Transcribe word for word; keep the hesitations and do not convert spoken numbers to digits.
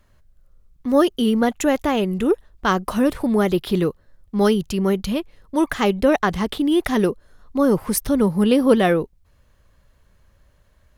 মই এইমাত্ৰ এটা এন্দুৰ পাকঘৰত সোমোৱা দেখিলোঁ। মই ইতিমধ্যে মোৰ খাদ্যৰ আধাখিনিয়েই খালোঁ। মই অসুস্থ নহ'লেই হ'ল আৰু।